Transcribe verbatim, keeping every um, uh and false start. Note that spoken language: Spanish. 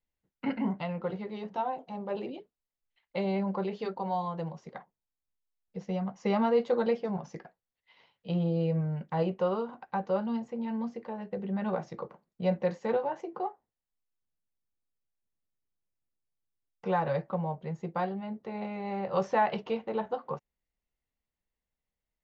En el colegio que yo estaba, en Valdivia, eh, es un colegio como de música, que se llama, se llama de hecho Colegio de Música. Y mm, ahí todos, a todos nos enseñan música desde primero básico, po. Y en tercero básico, claro, es como principalmente, o sea, es que es de las dos cosas.